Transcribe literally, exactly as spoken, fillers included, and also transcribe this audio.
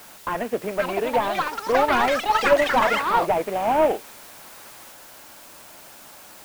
อ่านหนังสือพิมพ์วันนี้หรือยังรู้ไหมเรื่องนี้กลายเป็นข่าวใหญ่ไปแล้ว